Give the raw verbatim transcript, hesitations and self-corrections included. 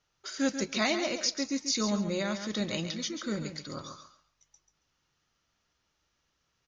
führte keine Expedition mehr für den englischen König durch.